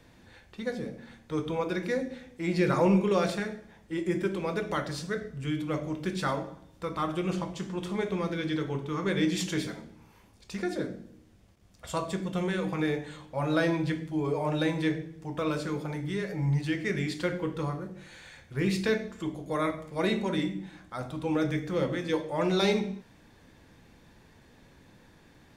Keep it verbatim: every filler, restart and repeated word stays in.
ঠিক আছে। তো তোমাদেরকে এই যে রাউন্ডগুলো আছে এতে তোমাদের পার্টিসিপেট যদি তোমরা করতে চাও তো তার জন্য সবচেয়ে প্রথমে তোমাদেরকে যেটা করতে হবে রেজিস্ট্রেশন। ঠিক আছে, সবচেয়ে প্রথমে ওখানে অনলাইন যে অনলাইন যে পোর্টাল আছে ওখানে গিয়ে নিজেকে রেজিস্টার করতে হবে। রেজিস্টার করার পরেই পরেই তো তোমরা দেখতে পাবে যে অনলাইন